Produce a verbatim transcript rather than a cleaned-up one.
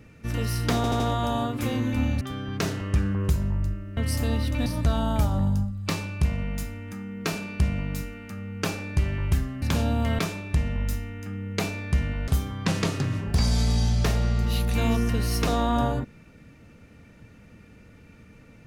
Frischer Wind, als ich mich sah. Ich glaub, es war